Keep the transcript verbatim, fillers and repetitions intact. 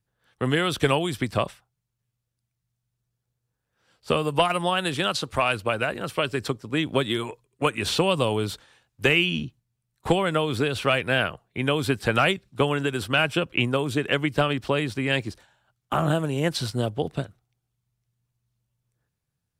Ramirez can always be tough. So the bottom line is you're not surprised by that. You're not surprised they took the lead. What you what you saw, though, is they Cora knows this right now. He knows it tonight going into this matchup. He knows it every time he plays the Yankees. I don't have any answers in that bullpen.